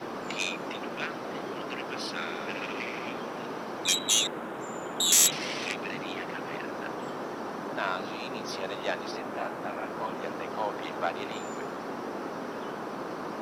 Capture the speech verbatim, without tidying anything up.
Il titolante potrebbe passare libreria Caverna. Nasi inizia negli anni settanta a raccogliere le copie in varie lingue.